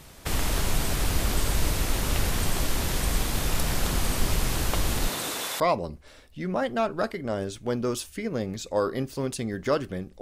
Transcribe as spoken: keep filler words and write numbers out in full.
Problem. You might not recognize when those feelings are influencing your judgment